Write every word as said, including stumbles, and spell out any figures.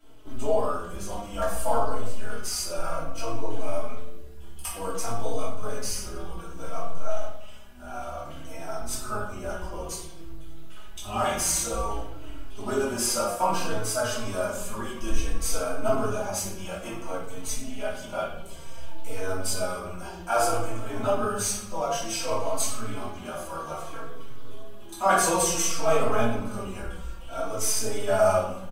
door is on the uh, far right here. It's uh, jungle um, or temple uh, bricks that are a little bit lit up uh, um, and currently uh, closed. Alright, so the way that this uh, functions, it's actually a three-digit uh, number that has to be uh, input into the uh, keypad. And um, as I'm inputting numbers, they'll actually show up on screen on the uh, far left here. Alright, so let's just try a random code here. Uh, let's say um,